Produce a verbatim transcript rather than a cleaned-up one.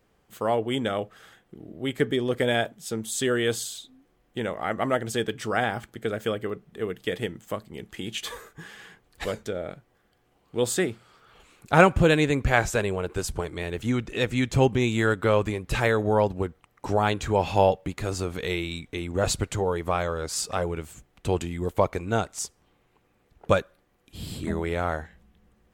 for all we know, we could be looking at some serious, you know, I'm, I'm not going to say the draft because I feel like it would it would get him fucking impeached. But uh, we'll see. I don't put anything past anyone at this point, man. If you if you told me a year ago the entire world would grind to a halt because of a, a respiratory virus, I would have told you you were fucking nuts. But here we are.